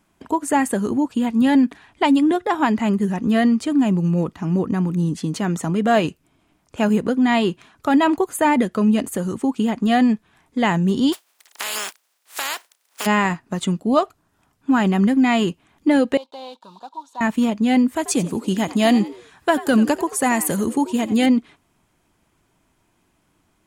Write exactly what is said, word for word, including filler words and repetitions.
quốc gia sở hữu vũ khí hạt nhân là những nước đã hoàn thành thử hạt nhân trước ngày mùng một tháng một năm một nghìn chín trăm sáu mươi bảy. Theo hiệp ước này, có năm quốc gia được công nhận sở hữu vũ khí hạt nhân là Mỹ, Anh, Pháp, Nga và Trung Quốc. Ngoài năm nước này, en pê tê cấm các quốc gia phi hạt nhân phát triển vũ khí hạt nhân và cấm các quốc gia sở hữu vũ khí hạt nhân